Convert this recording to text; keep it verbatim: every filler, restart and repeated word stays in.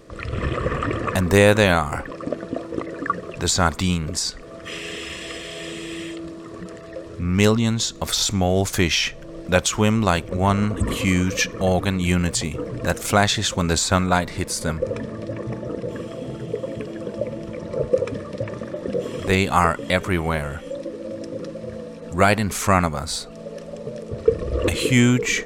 And there they are, the sardines. Millions of small fish that swim like one huge organ unity that flashes when the sunlight hits them. They are everywhere, right in front of us. A huge